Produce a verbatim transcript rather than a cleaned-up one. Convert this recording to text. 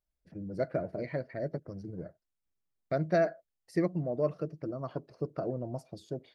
في المذاكره او في اي حاجه في حياتك تنظيم الوقت. فانت سيبك من موضوع الخطط، اللي انا احط خطه اول لما اصحى الصبح